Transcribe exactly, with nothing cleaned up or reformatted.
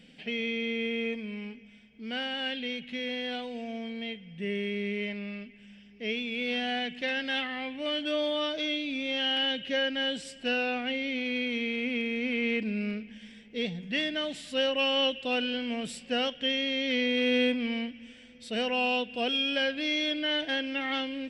مالك يوم الدين إياك نعبد وإياك نستعين اهدنا الصراط المستقيم صراط الذين أنعمت